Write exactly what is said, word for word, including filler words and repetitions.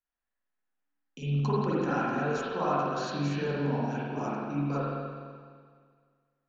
In Coppa Italia la squadra si fermò ai quarti bat-